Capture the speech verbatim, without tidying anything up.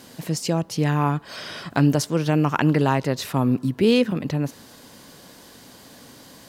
F S J, ja. Das wurde dann noch angeleitet vom I B, vom Internationalen